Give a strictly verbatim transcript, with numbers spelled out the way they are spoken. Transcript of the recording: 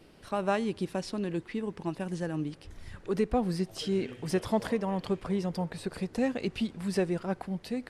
travaillent et qui façonnent le cuivre pour en faire des alambics. Au départ, vous, étiez, vous êtes rentré dans l'entreprise en tant que secrétaire et puis vous avez raconté